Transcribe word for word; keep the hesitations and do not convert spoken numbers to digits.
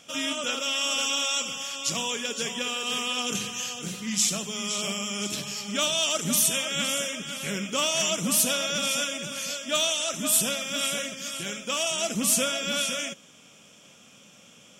این دلم جای دگر نمی شود. یار حسین دلدار حسین، یار حسین دلدار حسین.